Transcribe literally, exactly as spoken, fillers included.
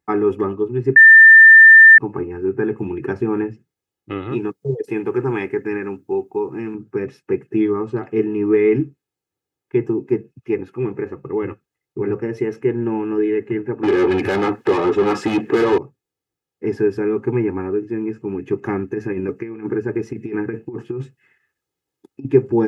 a los bancos principales, compañías de telecomunicaciones. Y Ujú. no sé, siento que también hay que tener un poco en perspectiva, o sea, el nivel que tú que tienes como empresa. Pero bueno, igual lo que decía es que no, no diré que en República Dominicana todas son así, pero eso es algo que me llama la atención y es como chocante sabiendo que una empresa que sí tiene recursos y que puede